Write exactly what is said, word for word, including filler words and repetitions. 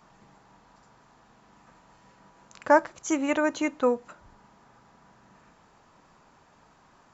как активировать youtube